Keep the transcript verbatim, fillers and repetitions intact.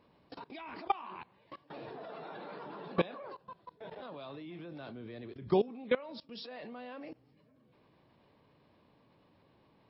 Yeah, come on. Better? Oh, well, even in that movie anyway. The Golden Girls was set in Miami.